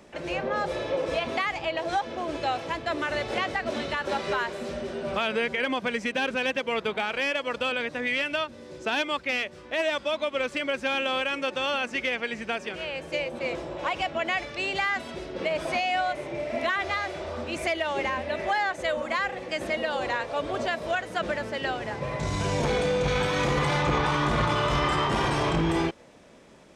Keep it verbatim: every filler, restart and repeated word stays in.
Divertirnos y estar en los dos puntos, tanto en Mar del Plata como en Carlos Paz. Bueno, te queremos felicitar, Celeste, por tu carrera, por todo lo que estás viviendo. Sabemos que es de a poco, pero siempre se va logrando todo, así que felicitaciones. Sí, sí, sí. Hay que poner pilas, deseos, ganas y se logra. Lo puedo asegurar que se logra, con mucho esfuerzo, pero se logra.